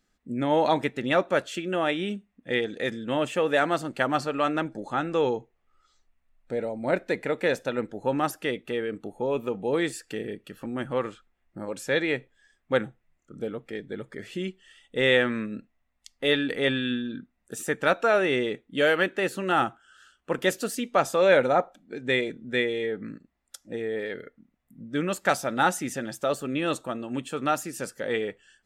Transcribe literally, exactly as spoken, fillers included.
No, aunque tenía Al Pacino ahí, el, el nuevo show de Amazon, que Amazon lo anda empujando, pero a muerte. Creo que hasta lo empujó más que, que empujó The Boys, que, que fue mejor, mejor serie. Bueno, de lo que, de lo que vi. Eh, el, el, se trata de, y obviamente es una, porque esto sí pasó de verdad, de, de, eh, de unos cazanazis en Estados Unidos, cuando muchos nazis eh,